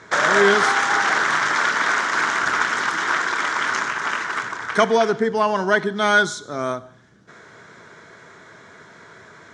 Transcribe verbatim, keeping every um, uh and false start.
There he is. A couple other people I want to recognize. Uh,